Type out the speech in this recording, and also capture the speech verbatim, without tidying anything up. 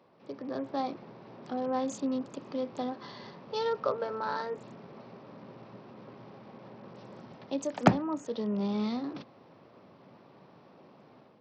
てください。お祝いしに来てくれたら喜べます。えちょっとメモするね。